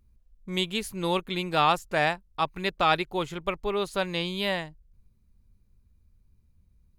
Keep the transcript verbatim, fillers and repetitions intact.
मिगी स्नोर्कलिंग आस्तै अपने तारी कौशल पर भरोसा नेईं ऐ।